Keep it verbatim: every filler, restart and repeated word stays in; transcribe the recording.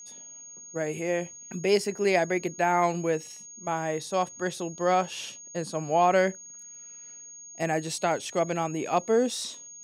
right here. Basically, I break it down with my soft bristle brush and some water, and I just start scrubbing on the uppers